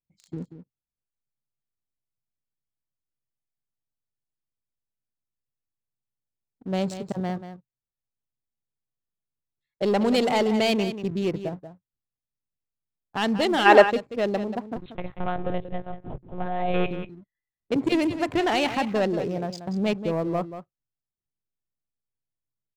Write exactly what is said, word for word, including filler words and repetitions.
ماشي. ماشي تمام. الليمون الألماني الكبير ده عندنا على فكرة. الليمون ده احنا مش حاجة، احنا ما عندناش هنا في مصر. ما ايه انت انت فاكرين اي حد ولا ايه؟ انا مش فاهماكي والله.